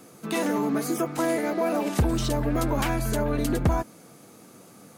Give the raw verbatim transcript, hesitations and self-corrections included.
Quiero un besito pega, bola un push, hago un mango hasa, ulinde pa.